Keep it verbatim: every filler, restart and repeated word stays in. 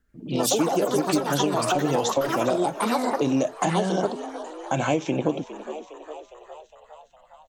مظبوط يا وجهة نظري مش عارف هي وصلت ولا لا. الا انا انا عارف ان برضه